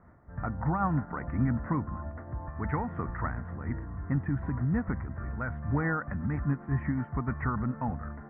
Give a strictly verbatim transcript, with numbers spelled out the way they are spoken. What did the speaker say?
A groundbreaking improvement, which also translates into significantly less wear and maintenance issues for the turbine owner.